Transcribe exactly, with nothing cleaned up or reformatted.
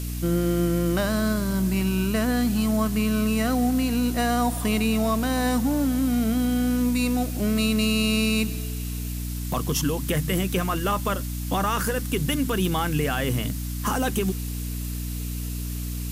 بالله وباليوم الآخر وما هم बिमुमिनीन। और कुछ लोग कहते हैं कि हम अल्लाह पर और आखिरत के दिन पर ईमान ले आए हैं, हालांकि वो